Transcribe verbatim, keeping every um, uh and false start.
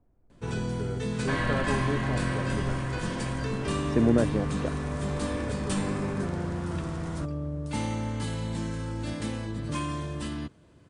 C'est mon avis en tout cas.